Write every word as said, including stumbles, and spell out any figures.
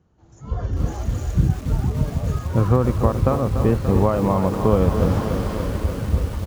Жорик Вартанов, песня «Вай, мама, кто это?».